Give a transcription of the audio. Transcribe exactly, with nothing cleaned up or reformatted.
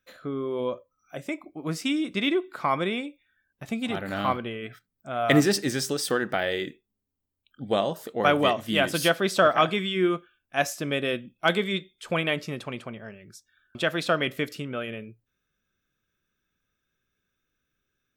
who I think was he did he do comedy? I think he did comedy. Uh, and is this is this list sorted by wealth or by wealth? Views? Yeah. So Jeffree Star, okay. I'll give you estimated. I'll give you twenty nineteen and twenty twenty earnings. Jeffree Star made fifteen million in